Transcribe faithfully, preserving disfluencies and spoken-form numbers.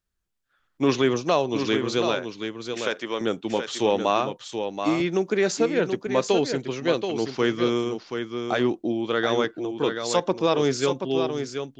Nos livros não, nos, nos livros, livros ele não, é, nos livros ele efetivamente, é uma, pessoa má, uma pessoa má e não queria saber, não tipo, queria matou saber, simplesmente, tipo, matou, não, simplesmente foi de... não foi de... Ai, o, o dragão Ai, é que não... Pronto, só para te dar um exemplo,